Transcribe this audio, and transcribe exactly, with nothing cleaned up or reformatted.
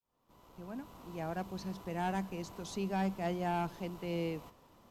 Y bueno, y ahora pues a esperar a que esto siga y que haya gente